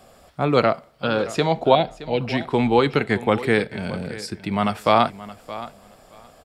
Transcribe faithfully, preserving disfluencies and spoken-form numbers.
Allora, eh, siamo qua oggi con voi perché qualche eh, settimana fa